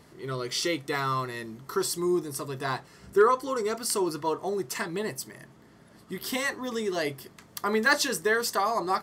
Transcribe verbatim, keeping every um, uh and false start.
you know, like Shakedown and Chris Smooth and stuff like that, they're uploading episodes about only ten minutes, man. You can't really, like, I mean, that's just their style. I'm not